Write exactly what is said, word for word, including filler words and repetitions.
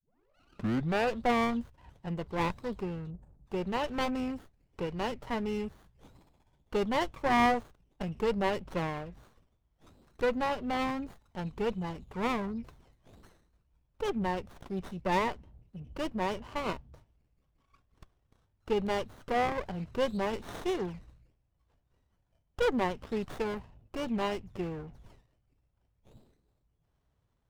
Good night, Bones and the Black Lagoon. Good night, Mummies. Good night, Tummies. Good night, Claws, and good night, Jaws. Good night, Moans, and good night, Groans. Good night, Screechy Bat, and good night, Hat. Good night, Skull, and good night, Shoe. Good night, Creature. Good night, Goo.